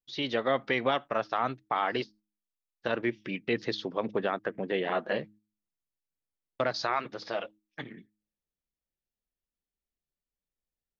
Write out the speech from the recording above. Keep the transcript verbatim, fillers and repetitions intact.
उसी जगह पे एक बार प्रशांत पहाड़ी सर भी पीटे थे शुभम को, जहां तक मुझे याद है। प्रशांत सर।